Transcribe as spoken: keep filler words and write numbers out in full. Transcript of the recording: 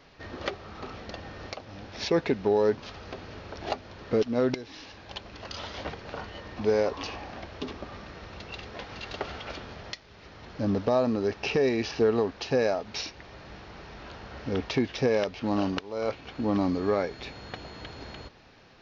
circuit board, but notice that in the bottom of the case there are little tabs. There are two tabs, one on the left, one on the right.